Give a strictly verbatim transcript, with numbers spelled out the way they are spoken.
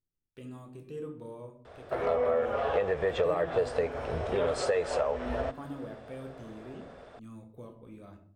individual artistic, you know, say so.